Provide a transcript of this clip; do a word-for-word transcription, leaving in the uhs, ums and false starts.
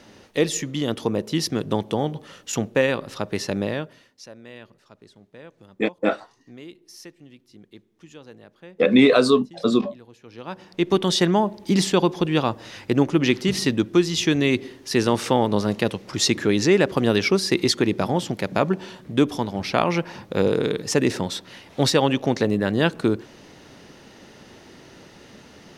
Elle subit un traumatisme d'entendre son père frapper sa mère, sa mère frapper son père, peu importe, ja, ja. mais c'est une victime. Et plusieurs années après, ja, nee, also, also, il ressurgira et potentiellement, il se reproduira. Et donc l'objectif, c'est de positionner ces enfants dans un cadre plus sécurisé. La première des choses, c'est est-ce que les parents sont capables de prendre en charge euh, sa défense. On s'est rendu compte l'année dernière que